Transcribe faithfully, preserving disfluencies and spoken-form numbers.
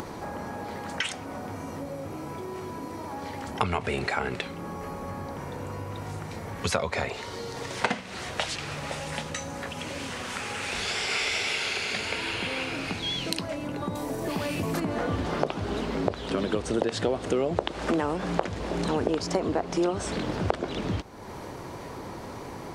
I'm not being kind. Was that okay? Do you want to go to the disco after all? No. I want you to take me back to yours.